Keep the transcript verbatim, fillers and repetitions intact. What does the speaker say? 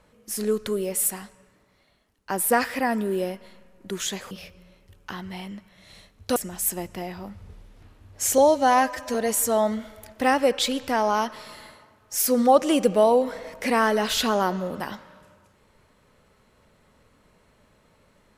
zľutuje sa a zachraňuje duše chudých. Amen. To je písma svätého. Slová, ktoré som práve čítala, sú modlitbou kráľa Šalamúna.